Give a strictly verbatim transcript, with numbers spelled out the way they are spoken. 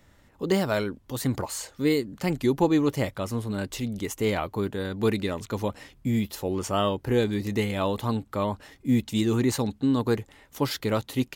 Og det er vel på sin plass. Vi tenker jo på biblioteker som sånne trygge steder hvor borgerne skal få utfolde seg og prøve ut ideer og tanker og utvide horisonten, og hvor forskere trygt